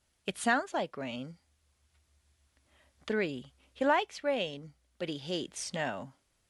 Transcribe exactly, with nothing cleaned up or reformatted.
It sounds like rain. Three. He likes rain, but he hates snow.